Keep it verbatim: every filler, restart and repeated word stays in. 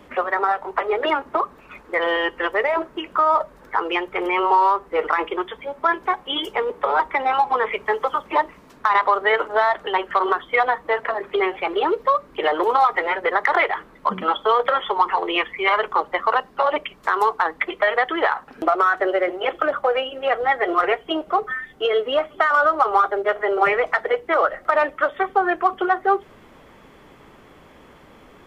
programa de acompañamiento del propedéutico, también tenemos del ranking ochocientos cincuenta y en todas tenemos un asistente social para poder dar la información acerca del financiamiento que el alumno va a tener de la carrera, porque nosotros somos la Universidad del Consejo Rectores que estamos adscritas de gratuidad. Vamos a atender el miércoles, jueves y viernes de nueve a cinco y el día sábado vamos a atender de nueve a trece horas. Para el proceso de postulación